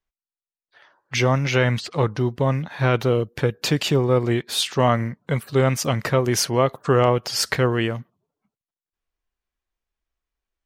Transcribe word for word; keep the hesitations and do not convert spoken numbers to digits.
John James Audubon had a particularly strong influence on Kelly's work throughout his career.